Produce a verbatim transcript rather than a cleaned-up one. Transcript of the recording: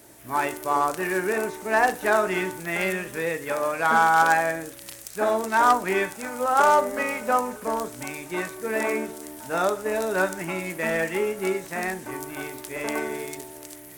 My father will scratch out his nails with your eyes. So now if you love me, don't cause me disgrace. The villain, he buried his hands in his face.